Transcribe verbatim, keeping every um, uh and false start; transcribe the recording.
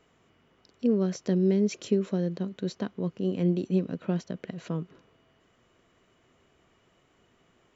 it was the man's cue for the dog to start walking and lead him across the platform